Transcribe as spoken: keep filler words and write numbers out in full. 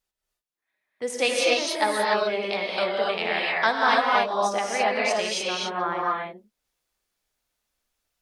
The station is elevated and open air, unlike almost every other station on the line.